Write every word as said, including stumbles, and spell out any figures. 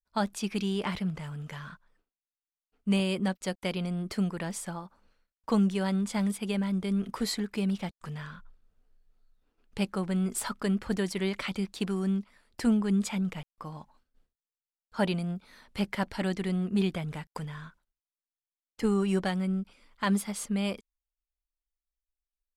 어찌 그리 아름다운가. 내 넓적다리는 둥글어서 공기환 장색에 만든 구슬꿰미 같구나. 배꼽은 섞은 포도주를 가득히 부은 둥근 잔 같고, 허리는 백합화로 두른 밀단 같구나. 두 유방은 암사슴의